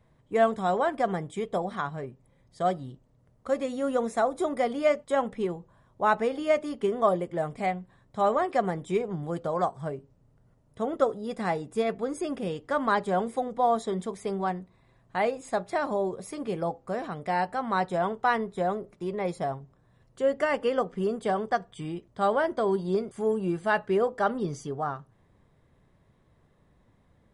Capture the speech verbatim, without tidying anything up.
讓台灣嘅民主倒下去。所以佢哋要用手中嘅呢一張票，話俾呢一啲境外力量聽，台灣嘅民主唔會倒落去。統獨議題借本星期金馬獎風波迅速升溫，喺十七號星期六舉行嘅金馬獎頒獎典禮上，最佳紀錄片獎得主台灣導演傅餘發表感言時話：